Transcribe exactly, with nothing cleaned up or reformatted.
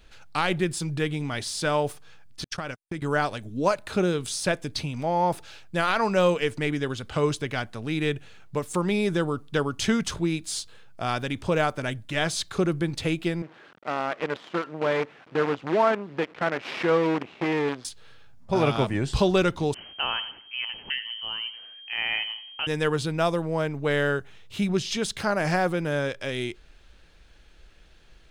I did some digging myself to try to figure out like what could have set the team off. Now, I don't know if maybe there was a post that got deleted, but for me, there were there were two tweets uh, that he put out that I guess could have been taken uh, in a certain way. There was one that kind of showed his political uh, views, political. And then there was another one where he was just kind of having a, a